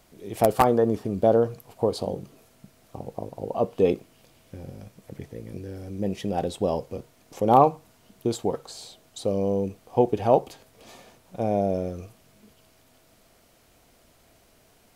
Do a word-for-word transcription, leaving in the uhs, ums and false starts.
if I find anything better, of course I'll I'll, I'll, I'll update uh, everything and uh, mention that as well. But for now, this works. So hope it helped. Uh,